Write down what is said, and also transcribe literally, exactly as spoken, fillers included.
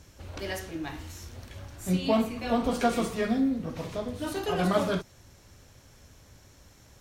de las primarias. Sí, ¿En cuán, sí ¿Cuántos casos tienen reportados? Nosotros Además los, de...